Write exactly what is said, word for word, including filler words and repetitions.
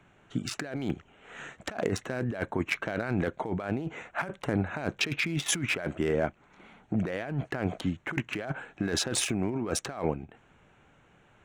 ئیسلامی. تا ئێستا داکۆچکاران لە کۆبانی هەر تەنها چەکی سووچیان پێەیە، دەیان تانکی تورکیا لەسەر سنوور وەستاون.